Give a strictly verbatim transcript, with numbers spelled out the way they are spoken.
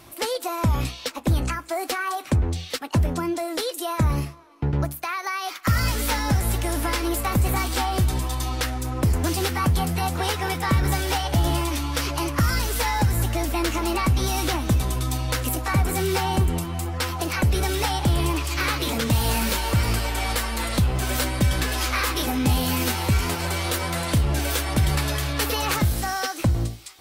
Leader, I'd be an alpha type, when everyone believes ya. What's that like? I'm so sick of running as fast as I can, wondering if I'd get there quicker if I was a man. And I'm so sick of them coming at me again, cause if I was a man, then I'd be the man. I'd be the man. I'd be the man.